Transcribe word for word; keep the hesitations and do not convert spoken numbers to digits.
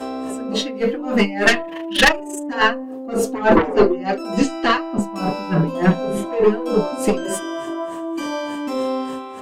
essa Bichania Primavera já está com as portas abertas, está com as portas abertas, esperando vocês